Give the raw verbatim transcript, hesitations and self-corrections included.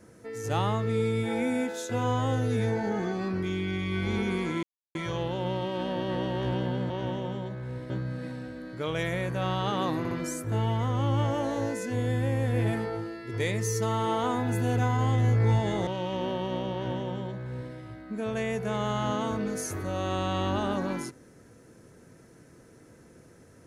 Zavičaju mio, gledam staze gde sam zdravo, gledam staze